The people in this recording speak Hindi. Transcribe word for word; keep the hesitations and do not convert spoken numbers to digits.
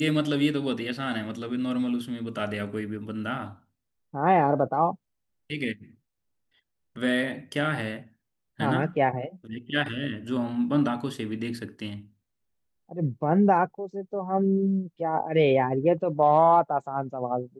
ये मतलब ये तो बहुत ही आसान है, मतलब नॉर्मल उसमें बता दिया कोई भी बंदा। हाँ यार बताओ। ठीक है। वह क्या है है ना? हाँ क्या है। वह क्या है जो हम बंद आंखों से भी देख सकते हैं? अरे बंद आंखों से तो हम क्या, अरे यार ये तो बहुत आसान सवाल